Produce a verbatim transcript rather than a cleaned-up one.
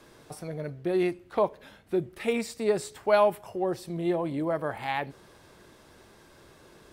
And they're going to be, cook the tastiest twelve course meal you ever had.